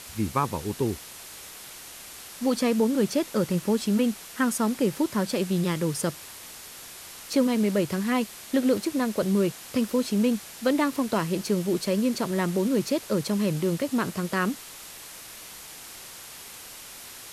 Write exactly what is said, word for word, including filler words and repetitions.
vì va vào ô tô. Vụ cháy bốn người chết ở thành phố Hồ Chí Minh, hàng xóm kể phút tháo chạy vì nhà đổ sập. Chiều ngày mười bảy tháng hai, lực lượng chức năng quận mười, thành phố Hồ Chí Minh vẫn đang phong tỏa hiện trường vụ cháy nghiêm trọng làm bốn người chết ở trong hẻm đường Cách Mạng tháng tám.